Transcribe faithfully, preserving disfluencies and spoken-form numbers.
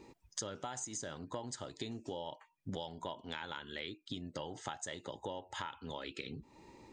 在巴士上，剛才經過旺角雅蘭里，見到發仔哥哥拍外景。